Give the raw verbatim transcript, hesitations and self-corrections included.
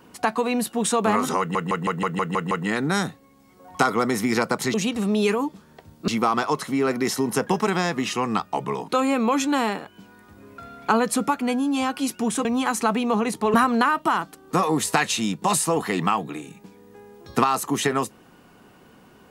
takovým způsobem? Rozhodně ne. Takhle my zvířata přežít žít v míru? Žíváme od chvíle, kdy slunce poprvé vyšlo na oblohu. To je možné. Ale co pak není nějaký způsob, a slabí mohli spolu... Mám nápad. To už stačí. Poslouchej, Mowgli. Tvá zkušenost